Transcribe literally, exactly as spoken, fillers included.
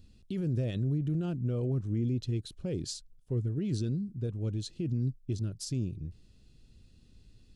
Even then, we do not know what really takes place, for the reason that what is hidden is not seen.